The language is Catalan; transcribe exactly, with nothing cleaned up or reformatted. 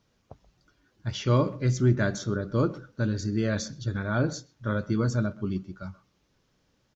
Això és veritat sobretot de les idees generals relatives a la política.